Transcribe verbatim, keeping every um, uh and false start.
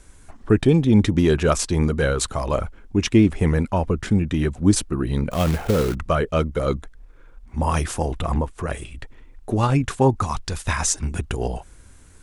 Pretending to be adjusting the bear's collar, which gave him an opportunity of whispering unheard by Uggug, "My fault, I'm afraid. Quite forgot to fasten the door."